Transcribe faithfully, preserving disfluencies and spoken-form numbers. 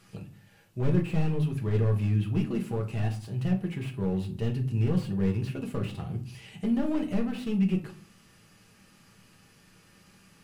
Weather channels with radar views, weekly forecasts, and temperature scrolls dented the Nielsen ratings for the first time, and no one ever seemed to get